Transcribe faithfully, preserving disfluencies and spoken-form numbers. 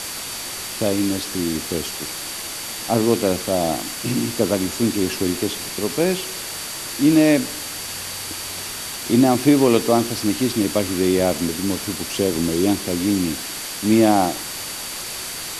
θα είναι στη θέση τους. Αργότερα θα καταργηθούν και οι σχολικές επιτροπές. Είναι, είναι αμφίβολο το αν θα συνεχίσει να υπάρχει ΔΕΙΑΡ με τη μορφή που ξέρουμε ή αν θα γίνει μια